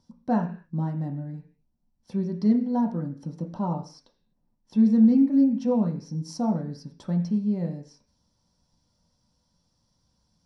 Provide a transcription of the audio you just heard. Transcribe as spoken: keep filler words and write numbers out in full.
back my memory, through the dim labyrinth of the past, through the mingling joys and sorrows of twenty years.